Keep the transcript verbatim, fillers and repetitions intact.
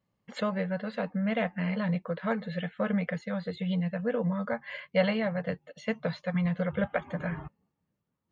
Soovivad osad meremäe elanikud haldusreformiga seoses ühineda Võrumaaga ja leiavad, et setostamine tuleb lõpetada.